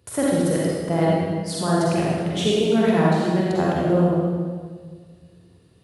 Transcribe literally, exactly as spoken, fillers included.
Settles it, then, smiled again, and shaking her hand, he went out alone.